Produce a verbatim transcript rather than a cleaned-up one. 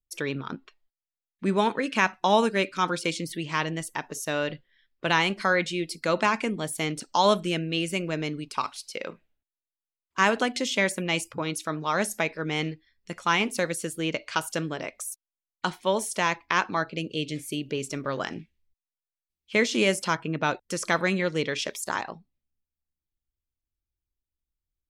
History Month. We won't recap all the great conversations we had in this episode, but I encourage you to go back and listen to all of the amazing women we talked to. I would like to share some nice points from Laura Spikerman, the Client Services Lead at Customlytics, a full-stack app marketing agency based in Berlin. Here she is talking about discovering your leadership style.